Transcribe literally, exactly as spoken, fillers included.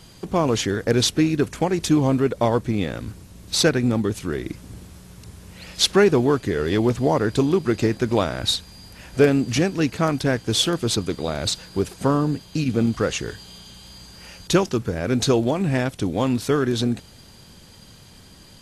The polisher at a speed of twenty-two hundred R P M. Setting number three. Spray the work area with water to lubricate the glass. Then gently contact the surface of the glass with firm, even pressure. Tilt the pad until one half to one third is in